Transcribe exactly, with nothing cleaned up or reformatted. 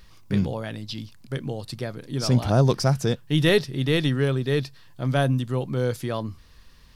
bit mm. more energy, a bit more together. You know, Sinclair like, looks at it. He did, he did, he really did. And then they brought Murphy on.